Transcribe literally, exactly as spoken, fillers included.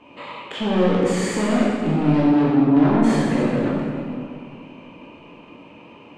que se e não se quebram.